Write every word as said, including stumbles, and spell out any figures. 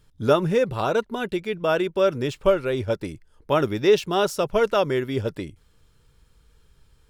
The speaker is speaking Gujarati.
લમ્હે ભારતમાં ટિકીટ બારી પર નિષ્ફળ રહી હતી, પણ વિદેશમાં સફળતા મેળવી હતી.